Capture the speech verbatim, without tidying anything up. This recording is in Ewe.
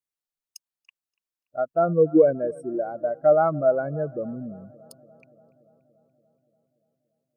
Tatanugo ene si le aɖaka la me la nye gbemumu.